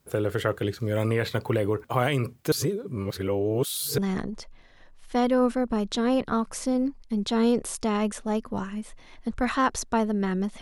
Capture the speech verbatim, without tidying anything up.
eller försöka liksom göra ner sina kollegor har jag inte slås. Land, fed over by giant oxen and giant stags likewise, and perhaps by the mammoth